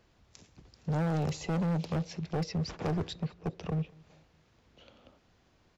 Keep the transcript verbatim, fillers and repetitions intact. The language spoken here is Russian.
новая серия двадцать восемь сказочный патруль